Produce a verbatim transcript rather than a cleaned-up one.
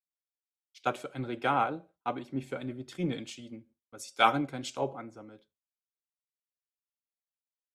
Statt für ein Regal habe ich mich für eine Vitrine entschieden, weil sich darin kein Staub ansammelt.